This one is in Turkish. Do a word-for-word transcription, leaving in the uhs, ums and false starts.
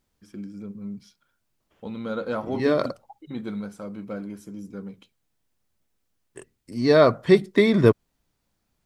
belgesel izlememiz. Onu merak ya hobi, Ya hobi midir mesela bir belgesel izlemek? ya pek değil de